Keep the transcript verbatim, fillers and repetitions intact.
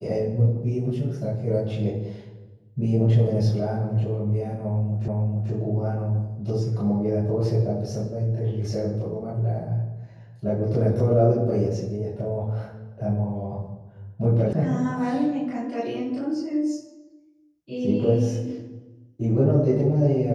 hay mu- vi mucho extranjero en Chile. Vi mucho venezolano, mucho colombiano, mucho, mucho cubano. Entonces como que de a poco se está empezando a interiorizar un poco más la, la cultura en todo lado del país. Así que ya estamos, estamos muy para allá. Ah, vale, me encantaría entonces. Sí, pues. Y Y bueno, de tema de